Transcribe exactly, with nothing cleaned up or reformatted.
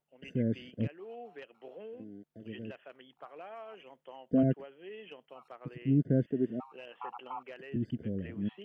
On est du pays gallo, vers Bron, j'ai de la famille par là, j'entends patoiser, j'entends parler la, cette langue galaise qui me plaît aussi.